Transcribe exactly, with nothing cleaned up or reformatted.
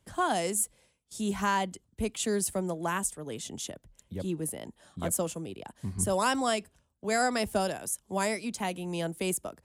because he had pictures from the last relationship yep. he was in yep. on social media. Mm-hmm. So I'm like, where are my photos? Why aren't you tagging me on Facebook?